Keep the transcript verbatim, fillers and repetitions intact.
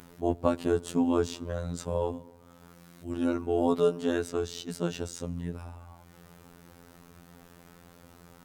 못 박혀 죽으시면서 우리를 모든 죄에서 씻으셨습니다.